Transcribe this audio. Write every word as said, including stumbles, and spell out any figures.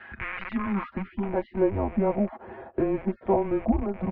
Widzimy już w tej chwili nasilenie objawów ze strony górnych dróg